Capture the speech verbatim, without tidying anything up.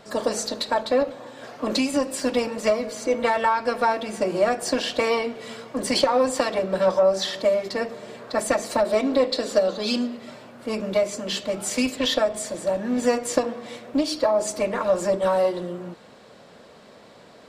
gerüstet hatte und diese zudem selbst in der Lage war, diese herzustellen und sich außerdem herausstellte, dass das verwendete Sarin wegen dessen spezifischer Zusammensetzung nicht aus den Arsenalen